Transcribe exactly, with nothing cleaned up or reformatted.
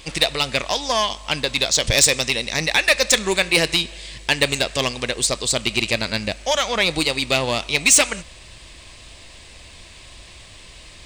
tidak melanggar Allah, Anda tidak P S M, tidak ini, Anda, Anda kecenderungan di hati, Anda minta tolong kepada ustadz-ustadz di kiri kanan Anda, orang-orang yang punya wibawa, yang bisa men